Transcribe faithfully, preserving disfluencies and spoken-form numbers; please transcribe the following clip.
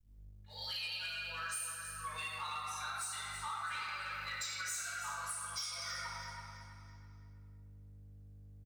Bullying, of course, growing problems about student poverty, more than fifty percent of public school children.